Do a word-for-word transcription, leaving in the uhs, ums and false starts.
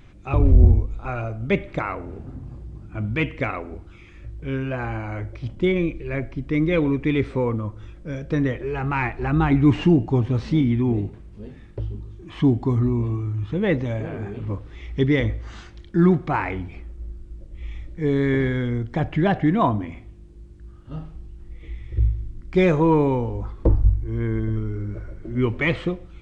au, à Betcau, a Betcau, la, chi, ten, la, chi teneva il telefono, eh, tende, la mai, la mai do succo, sì, do, succo, si vede? Eh bien, Lupai, eh, che ha tirato i nomi, che ero, eh, io ho perso,